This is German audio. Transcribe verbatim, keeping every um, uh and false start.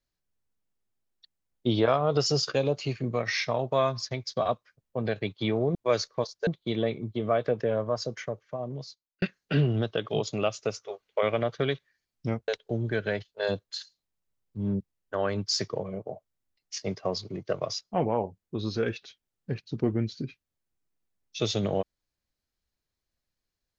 Ja, das ist relativ überschaubar. Es hängt zwar ab von der Region, was es kostet, je, läng- je weiter der Wassertruck fahren muss. Mit der großen Last, desto teurer natürlich. Ja. Wird umgerechnet hm, neunzig Euro. zehntausend Liter Wasser. Ah, wow. Das ist ja echt, echt super günstig. Das ist in Ordnung.